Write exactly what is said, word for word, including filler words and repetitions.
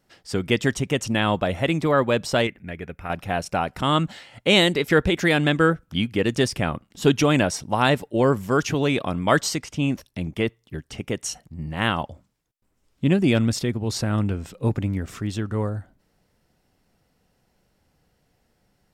So get your tickets now by heading to our website, mega the podcast dot com. And if you're a Patreon member, you get a discount. So join us live or virtually on March sixteenth and get your tickets now. You know the unmistakable sound of opening your freezer door?